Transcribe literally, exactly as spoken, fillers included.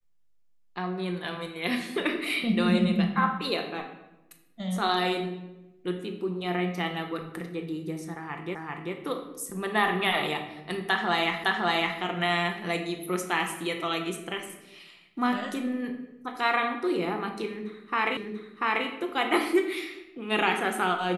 Amin, amin ya. Doain ya Kak. Tapi ya Kak, Eh, selain Lutfi punya rencana buat kerja di Jasara Harja, Harja tuh sebenarnya ya, entahlah ya, entahlah ya, karena lagi frustasi atau lagi stres. eh, Makin sekarang tuh ya, makin hari hari tuh kadang ngerasa salah